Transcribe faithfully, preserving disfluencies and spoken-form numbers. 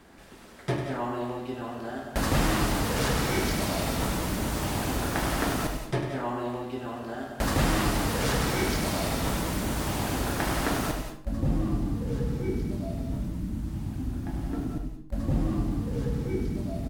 Get on in, get on that. Get on in, get on that.